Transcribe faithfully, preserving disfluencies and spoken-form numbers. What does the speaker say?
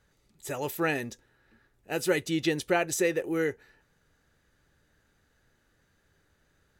Tell a friend. That's right, D Gens. Proud to say that we're